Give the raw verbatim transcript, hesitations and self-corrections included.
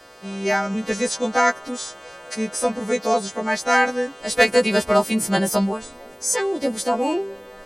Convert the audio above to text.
E há muitas desses contactos que, que são proveitosos para mais tarde. As expectativas para o fim de semana são boas? São, o tempo está bom.